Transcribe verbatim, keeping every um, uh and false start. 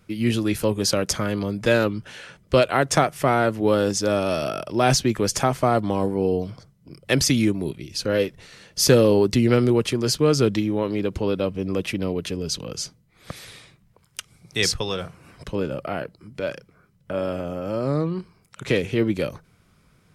usually focus our time on them. But our top five was, uh, last week was top five Marvel M C U movies, right? So do you remember what your list was, or do you want me to pull it up and let you know what your list was? Yeah, pull it up. Pull it up. All right, bet. Um, okay, here we go.